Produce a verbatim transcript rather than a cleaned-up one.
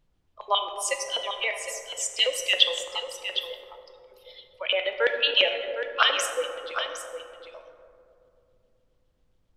along with six other guests, is still scheduled, still scheduled in October for Annenberg Media. I'm Sleep. I'm Sleep.